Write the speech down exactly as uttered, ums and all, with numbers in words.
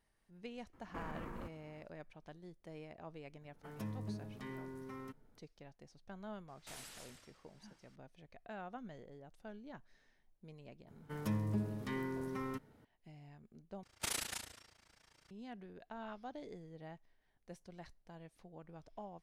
vet det här eh, och jag pratar lite av egen erfarenhet också eftersom jag tycker att det är så spännande med magkänsla och intuition så att jag börjar försöka öva mig i att följa min egen. Eh, de mer du övar dig i det, desto lättare får du att av